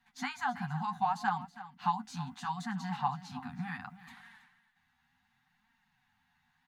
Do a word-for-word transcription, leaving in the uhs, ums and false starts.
实际上可能会花上好几周甚至好几个月啊。